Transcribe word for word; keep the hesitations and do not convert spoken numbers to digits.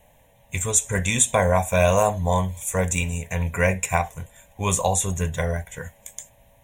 It was produced by Raffaella Monfradini and Greg Kaplan, who was also the director.